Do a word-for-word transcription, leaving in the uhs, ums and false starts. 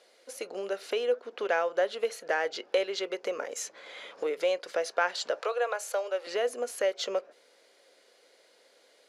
Segunda Feira Cultural da Diversidade L G B T mais. O evento faz parte da programação da vigésima sétima